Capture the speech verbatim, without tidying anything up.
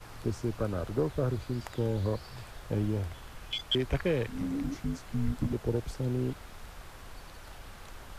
Spisy pana Rudolfa Hrušínského je i také Hrušínský, je podepsaný